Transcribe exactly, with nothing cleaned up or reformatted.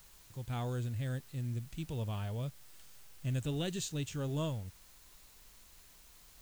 power is inherent in the people of Iowa, and that the legislature alone